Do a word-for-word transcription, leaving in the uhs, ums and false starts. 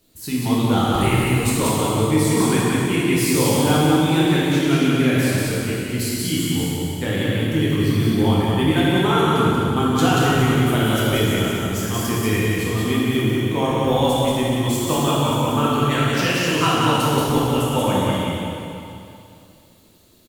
in modo da aprire lo stomaco, che si muove perché che so, la monia che avvicina all'ingresso, che schifo, ok? Metti le cose buone. E mi raccomando, mangiate prima di fare la spesa, se no siete solamente un corpo ospite di uno stomaco affamato che ha accesso al vostro portafoglio.